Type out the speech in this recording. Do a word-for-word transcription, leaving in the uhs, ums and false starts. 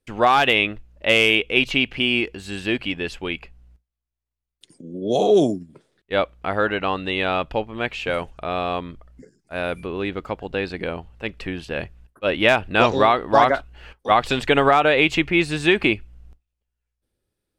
riding a H E P Suzuki this week. Whoa. Yep, I heard it on the uh, PulpMX show. Um, I believe a couple days ago. I think Tuesday. But yeah, no, well, Rock, Rock, Roxon's gonna ride a H E P Suzuki.